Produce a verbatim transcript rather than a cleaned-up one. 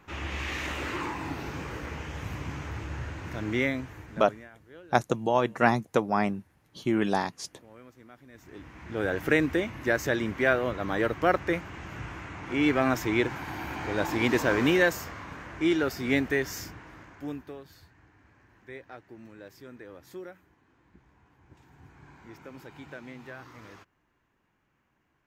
But as the boy drank the wine, he relaxed. Lo de al frente ya se ha limpiado la mayor parte y van a seguir con las siguientes avenidas y los siguientes puntos de acumulación de basura. Y estamos aquí también ya en el